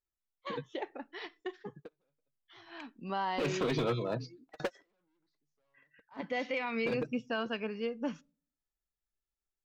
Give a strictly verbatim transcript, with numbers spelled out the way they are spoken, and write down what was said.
Mas. Pessoas normais. Até tenho amigos que são, você acredita?